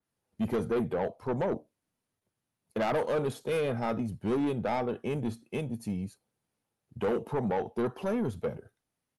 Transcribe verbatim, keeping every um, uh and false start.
because they don't promote. And I don't understand how these billion dollar entities don't promote their players better.